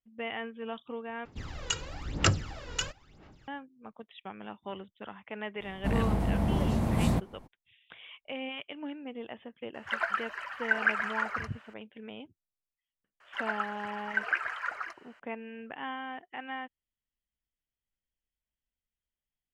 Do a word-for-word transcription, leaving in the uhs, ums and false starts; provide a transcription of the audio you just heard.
بانزل اخرج أعمل- ما كنتش بعملها خالص بصراحة، كان نادرا غير اه. أوي أوي الامتحان بالظبط. آه المهم للأسف للأسف جت مجموعة تلاتة وسبعين في المية. ف وكان بقى أنا